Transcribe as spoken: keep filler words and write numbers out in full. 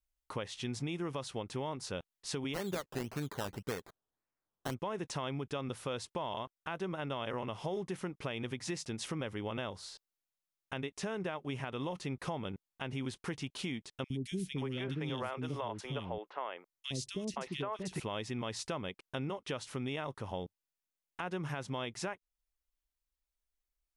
Questions neither of us want to answer, so we end up thinking quite a bit. And by the time we're done the first bar, Adam and I are on a whole different plane of existence from everyone else. And it turned out we had a lot in common, and he was pretty cute, and we were goofing around and laughing the whole time. I started, I started to flies in my stomach, and not just from the alcohol. Adam has my exact